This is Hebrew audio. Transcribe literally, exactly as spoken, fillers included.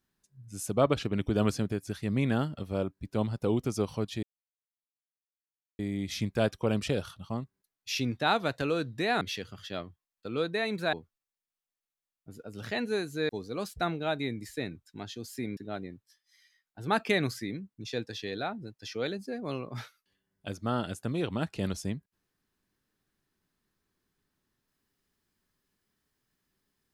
זה סבבה שבנקודה מסוימת צריך ימינה, אבל פתאום הטעות הזו יכול להיות שהיא שינתה את כל ההמשך, נכון? שינתה, ואתה לא יודע המשך עכשיו. אתה לא יודע אם זה... אז, אז לכן זה, זה, זה לא סתם גרדיאנט דיסנט, מה שעושים זה גרדיאנט. אז מה כן עושים? נשאלת השאלה, אתה שואל את זה או לא? אז מה, אז תמיר, מה כן עושים?